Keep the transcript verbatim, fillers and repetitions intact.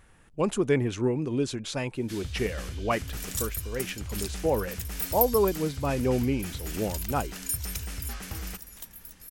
Once within his room, the lizard sank into a chair and wiped the perspiration from his forehead, although it was by no means a warm night.